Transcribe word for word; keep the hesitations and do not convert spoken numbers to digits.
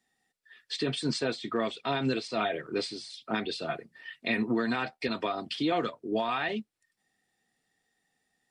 Stimson says to Groves, I'm the decider. This is, I'm deciding. And we're not going to bomb Kyoto. Why?